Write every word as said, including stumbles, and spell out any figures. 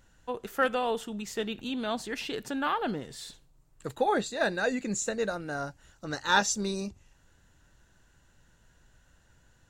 For those who be sending emails, your shit's anonymous. Of course, yeah. Now you can send it on the on the Ask Me